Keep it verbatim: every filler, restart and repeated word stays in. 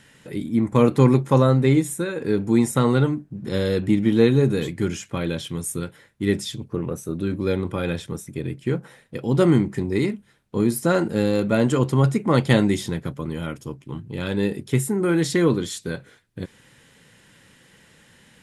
E, İmparatorluk falan değilse e, bu insanların e, birbirleriyle de görüş paylaşması, iletişim kurması, duygularını paylaşması gerekiyor. E, o da mümkün değil. O yüzden e, bence otomatikman kendi işine kapanıyor her toplum. Yani kesin böyle şey olur işte.